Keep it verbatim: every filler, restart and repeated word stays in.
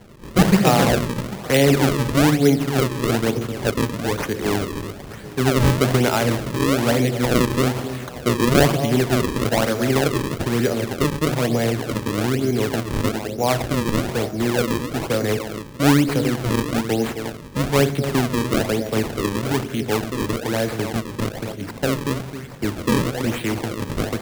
Uh, and doing wing chun was a heavy force that is. There was a book when I was landing here on the walk the University of Water Arena, situated on the coastal homeland of the New Northern Washington, D C, New York, Arizona, through each other to the people, who was completely the same place for the people to recognize their country, their appreciation